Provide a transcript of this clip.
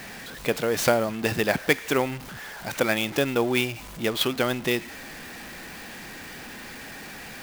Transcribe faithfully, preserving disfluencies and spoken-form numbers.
que atravesaron desde la Spectrum hasta la Nintendo Wii y absolutamente